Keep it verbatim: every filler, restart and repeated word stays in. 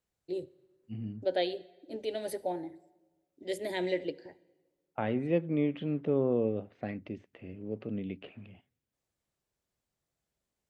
बताइए इन तीनों में से कौन है जिसने हैमलेट लिखा है? आइजैक न्यूटन तो साइंटिस्ट थे, वो तो नहीं लिखेंगे।